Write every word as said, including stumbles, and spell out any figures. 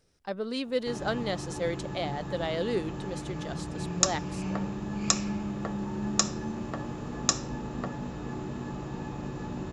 I believe it is unnecessary to add that I allude to Mister Justice Blackstone.